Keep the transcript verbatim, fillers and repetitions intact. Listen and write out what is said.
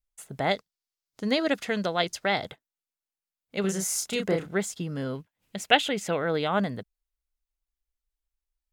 That's the bet. Then they would have turned the lights red. It was a stupid, risky move, especially so early on in the